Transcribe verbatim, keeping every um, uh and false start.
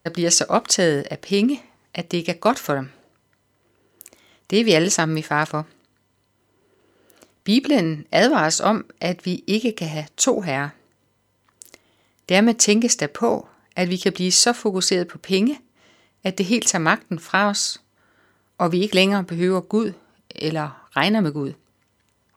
der bliver så optaget af penge, at det ikke er godt for dem. Det er vi alle sammen i fare for. Bibelen advares om, at vi ikke kan have to herrer. Dermed tænkes der på, at vi kan blive så fokuseret på penge, at det helt tager magten fra os, og vi ikke længere behøver Gud eller regner med Gud.